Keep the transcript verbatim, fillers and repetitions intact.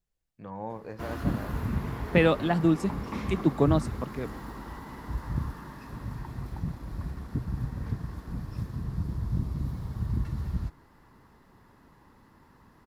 No, esa es salada. Pero las dulces que tú conoces, porque